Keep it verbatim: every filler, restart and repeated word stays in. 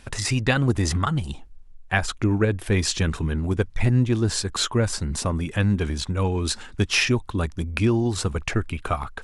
"What has he done with his money?" asked a red-faced gentleman with a pendulous excrescence on the end of his nose that shook like the gills of a turkey-cock.